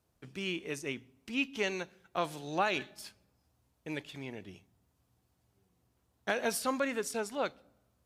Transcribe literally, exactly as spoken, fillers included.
to be is a beacon of light in the community. As somebody that says, look,